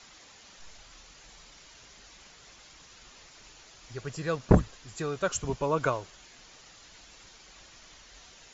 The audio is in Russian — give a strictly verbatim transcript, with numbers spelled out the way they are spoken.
Я потерял пульт. Сделай так, чтобы полагал.